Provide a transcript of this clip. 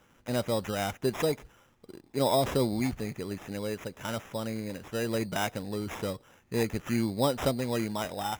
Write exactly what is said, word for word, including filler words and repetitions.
N F L draft. It's like, you know, also we think, at least anyway, it's like kind of funny and it's very laid back and loose. So like if you want something where you might laugh